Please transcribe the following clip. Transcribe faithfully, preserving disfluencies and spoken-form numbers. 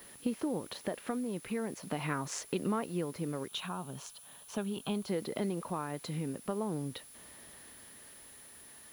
He thought that from the appearance of the house it might yield him a rich harvest, so he entered and inquired to whom it belonged.